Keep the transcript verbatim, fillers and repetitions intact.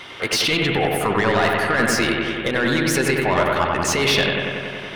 exchangeable for real-life currency and are used as a form of compensation.